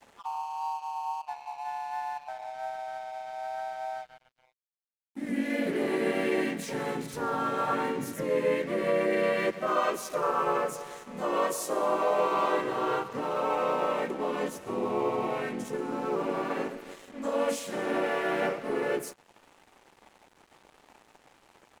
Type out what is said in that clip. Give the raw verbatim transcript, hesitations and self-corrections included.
Ancient times beneath the stars, the Son of God was born to earth. The shepherds